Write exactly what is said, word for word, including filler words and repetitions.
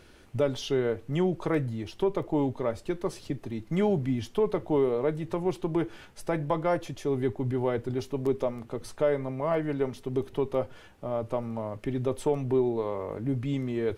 Дальше, не укради. Что такое украсть? Это схитрить. Не убей. Что такое? Ради того, чтобы стать богаче, человек убивает, или чтобы там, как с Каином и Авелем, чтобы кто-то там перед отцом был любимее.